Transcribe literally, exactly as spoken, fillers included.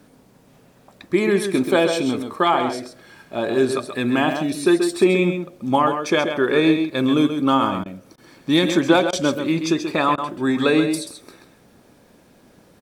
Peter's confession of Christ uh, is in Matthew sixteen, Mark chapter eight, and Luke nine. The introduction of each account relates